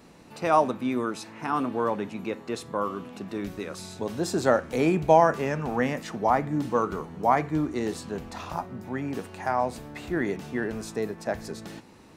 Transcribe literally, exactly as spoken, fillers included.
Tell the viewers, how in the world did you get this burger to do this? Well, this is our A-Bar Inn Ranch Wagyu burger. Wagyu is the top breed of cows, period, here in the state of Texas.